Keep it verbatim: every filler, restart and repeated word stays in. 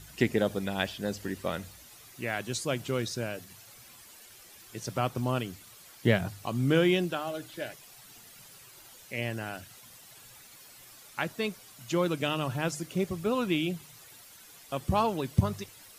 kick it up a notch, and that's pretty fun. Yeah, just like Joy said, it's about the money. Yeah. A million dollar check. And uh, I think Joey Logano has the capability of probably punting